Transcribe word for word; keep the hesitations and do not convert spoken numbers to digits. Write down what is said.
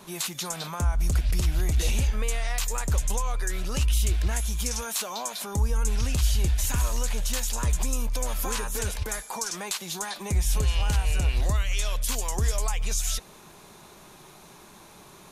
If you join the mob, you could be rich. The hitman act like a blogger, he leak shit. Nike give us an offer, we on elite shit. Solid looking just like Bean throwing fives. We the best backcourt, make these rap niggas switch lines up. Run L two in real life, get some shit.